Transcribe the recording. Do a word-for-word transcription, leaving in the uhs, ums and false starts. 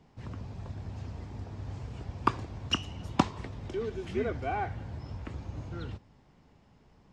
Dude, just get it back.